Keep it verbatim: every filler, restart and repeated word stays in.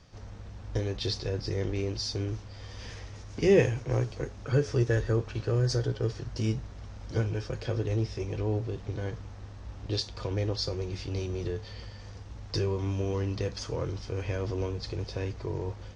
and it just adds ambience. And yeah, like, hopefully that helped you guys. I don't know if it did. I don't know if I covered anything at all, but you know, just comment or something if you need me to do a more in-depth one for however long it's going to take, or